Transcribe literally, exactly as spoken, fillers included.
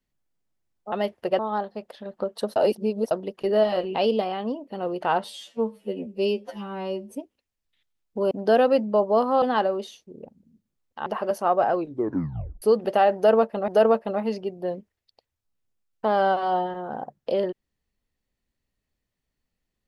عملت بجد. اه على فكرة كنت شفت ايس بيبس قبل كده، العيلة يعني كانوا بيتعشوا في البيت عادي، وضربت باباها على وشه يعني. عندها حاجة صعبة قوي، الصوت بتاع الضربة كان الضربة كان وحش جدا. ف